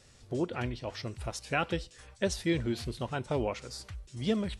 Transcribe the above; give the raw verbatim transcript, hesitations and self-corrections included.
Boot eigentlich auch schon fast fertig, es fehlen höchstens noch ein paar Washes. Wir möchten